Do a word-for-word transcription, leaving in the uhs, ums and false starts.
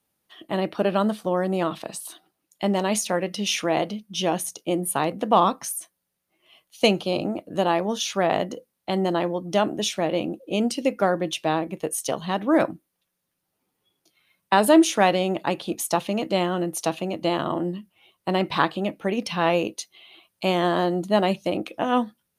and I put it on the floor in the office. And then I started to shred just inside the box, thinking that I will shred and then I will dump the shredding into the garbage bag that still had room. As I'm shredding, I keep stuffing it down and stuffing it down, and I'm packing it pretty tight. And then I think, oh,